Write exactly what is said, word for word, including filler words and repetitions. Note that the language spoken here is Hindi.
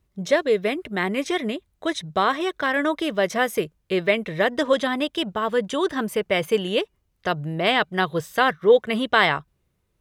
जब इवेंट मैनेजर ने कुछ बाह्य कारणों की वजह से इवेंट रद्द हो जाने के बावजूद हमसे पैसे लिए तब मैं अपना गुस्सा रोक नहीं पाया।